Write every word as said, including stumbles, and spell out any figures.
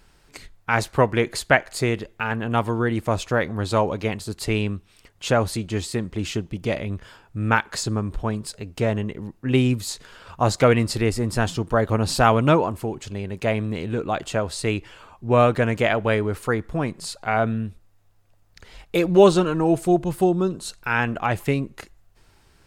as probably expected, and another really frustrating result against the team Chelsea just simply should be getting maximum points again, and it leaves us going into this international break on a sour note, unfortunately, in a game that it looked like Chelsea were going to get away with three points. Um, it wasn't an awful performance, and I think